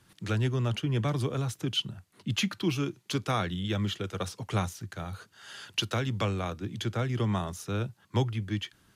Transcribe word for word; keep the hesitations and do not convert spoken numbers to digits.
dla niego naczynie bardzo elastyczne. I ci, którzy czytali, ja myślę teraz o klasykach, czytali ballady i czytali romanse, mogli być